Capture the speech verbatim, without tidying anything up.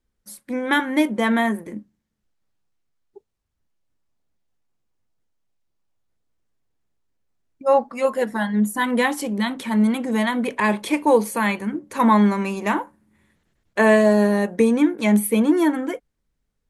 bilmem ne demezdin. Yok yok efendim, sen gerçekten kendine güvenen bir erkek olsaydın tam anlamıyla, eee, benim yani senin yanında